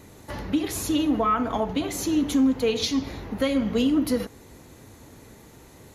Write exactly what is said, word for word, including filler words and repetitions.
B R C A one or B R C A two mutation, they will develop